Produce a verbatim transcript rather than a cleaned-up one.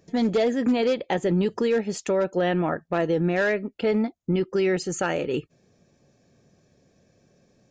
It has been designated as a Nuclear Historic Landmark by the American Nuclear Society.